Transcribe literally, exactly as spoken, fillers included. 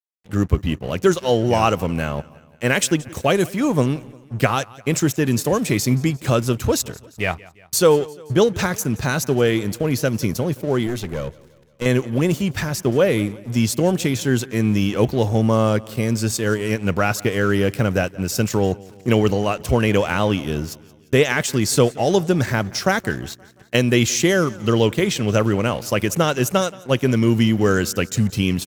group of people. Like there's a lot of them now. And actually quite a few of them got interested in storm chasing because of Twister. Yeah. So Bill Paxton passed away in twenty seventeen. It's only four years ago. And when he passed away, the storm chasers in the Oklahoma, Kansas area, Nebraska area, kind of that in the central, you know, where the Tornado Alley is, they actually, so all of them have trackers and they share their location with everyone else. Like it's not, it's not like in the movie where it's like two teams